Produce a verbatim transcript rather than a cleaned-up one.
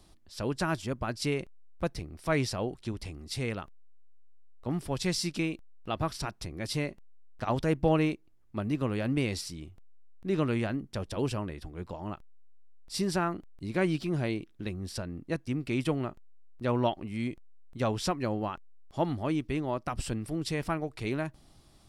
手揸住一把遮，不停揮手叫停車啦。咁貨車司機立刻剎停嘅車，搞低玻璃問呢個女人咩事。呢個女人就走上嚟同佢講啦：先生，而家已經係凌晨一點幾鐘啦，又落雨又濕又滑，可唔可以俾我搭順風車返屋企呢？